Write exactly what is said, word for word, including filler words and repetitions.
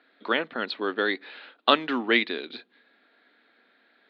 grandparents were very underrated